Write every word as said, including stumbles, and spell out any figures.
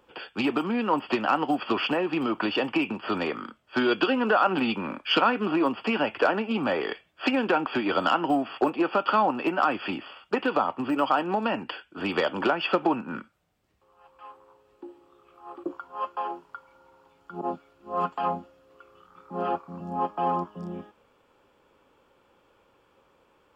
Wir bemühen uns, den Anruf so schnell wie möglich entgegenzunehmen. Für dringende Anliegen schreiben Sie uns direkt eine E-Mail. Vielen Dank für Ihren Anruf und Ihr Vertrauen in I F I S. Bitte warten Sie noch einen Moment. Sie werden gleich verbunden.